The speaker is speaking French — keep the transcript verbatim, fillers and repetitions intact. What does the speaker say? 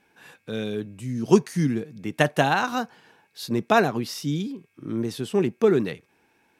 euh, du recul des Tatars. Ce n'est pas la Russie, mais ce sont les Polonais.